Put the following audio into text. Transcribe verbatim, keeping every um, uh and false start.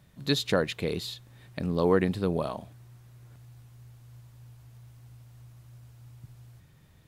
discharge case and lowered into the well.